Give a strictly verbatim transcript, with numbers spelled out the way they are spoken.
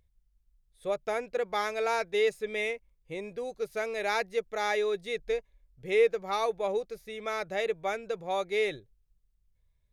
स्वतन्त्र बाङ्ग्लादेशमे हिन्दूक सङ्ग राज्य प्रायोजित भेदभाव बहुत सीमा धरि बन्द भऽ गेल।